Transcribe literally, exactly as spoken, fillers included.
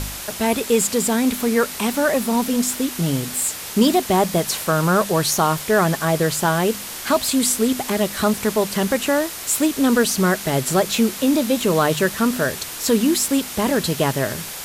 A bed is designed for your ever-evolving sleep needs. Need a bed that's firmer or softer on either side? Helps you sleep at a comfortable temperature? Sleep Number smart beds let you individualize your comfort, so you sleep better together.